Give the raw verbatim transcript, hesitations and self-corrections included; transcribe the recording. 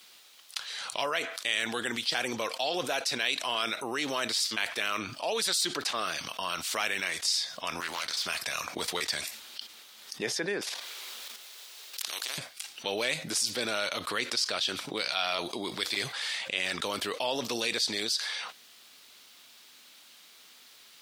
All right, and we're going to be chatting about all of that tonight on Rewind to SmackDown. Always a super time on Friday nights on Rewind to SmackDown with Wei Ting. Yes, it is. Okay. Well, Wei, this has been a, a great discussion w- uh, w- with you and going through all of the latest news.